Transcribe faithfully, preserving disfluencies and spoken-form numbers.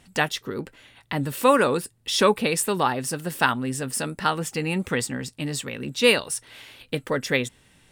Dutch group, and the photos showcase the lives of the families of some Palestinian prisoners in Israeli jails. It portrays